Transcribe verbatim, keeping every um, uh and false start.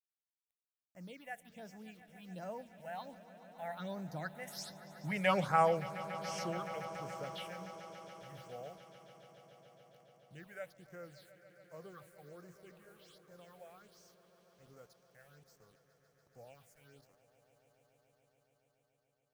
And maybe that's because we, we know, well, our own darkness. We know how short of perfection we fall. Maybe that's because other authority figures in our lives, whether that's parents or bosses,